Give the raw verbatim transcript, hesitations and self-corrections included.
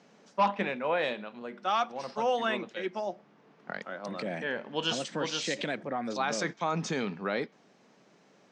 fucking annoying. I'm like, stop trolling, people. All right. All right, hold okay. on. Here, we'll just. How much more we'll shit just... can I put on this? Classic boat? Pontoon, right?